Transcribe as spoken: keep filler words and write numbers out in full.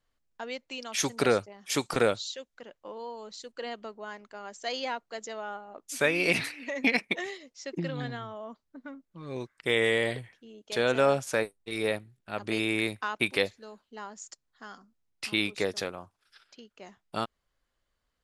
अब ये तीन ऑप्शन शुक्र बचते हैं। शुक्र शुक्र, ओ शुक्र है भगवान का, सही है आपका जवाब। सही। शुक्र मनाओ। ओके ठीक है चलो, चलो। सही है अब अभी। एक आप ठीक है। पूछ लो लास्ट। हाँ आप ठीक पूछ है लो। चलो। ठीक है।